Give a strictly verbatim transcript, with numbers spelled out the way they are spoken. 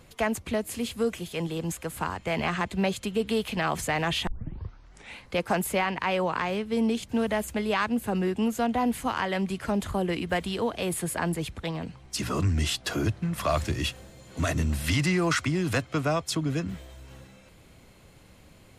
ganz plötzlich wirklich in Lebensgefahr, denn er hat mächtige Gegner auf seiner Scharte. Der Konzern I O I will nicht nur das Milliardenvermögen, sondern vor allem die Kontrolle über die Oasis an sich bringen. Sie würden mich töten, fragte ich, um einen Videospielwettbewerb zu gewinnen?